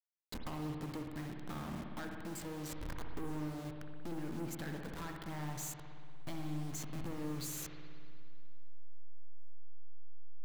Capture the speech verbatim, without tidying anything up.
all of the different um, art pieces, or, you know, we started the podcast, and there's